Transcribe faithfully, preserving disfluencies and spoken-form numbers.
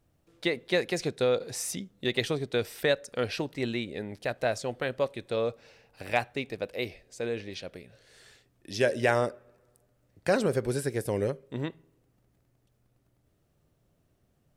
Qu'est-ce que tu as, si il y a quelque chose que tu as fait, un show télé, une captation, peu importe, que tu as raté, que tu as fait, hey, celle-là, je l'ai échappé. Y a, y a un... Quand je me fais poser cette question-là, mm-hmm.